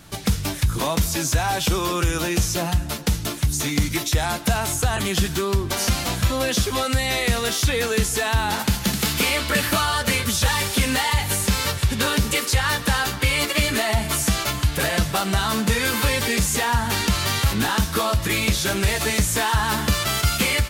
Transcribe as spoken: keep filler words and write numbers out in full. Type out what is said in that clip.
Хлопці зажурилися, всі дівчата самі ждуть, лиш вони лишилися. І приходить вже кінець, йдуть дівчата під вінець. Треба нам дивитися, на котрій женитися. І